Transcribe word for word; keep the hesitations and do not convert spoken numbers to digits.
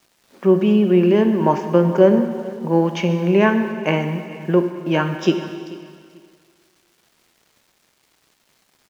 Rudy William Mosbergen, Goh Cheng Liang, and Look Yan Kit.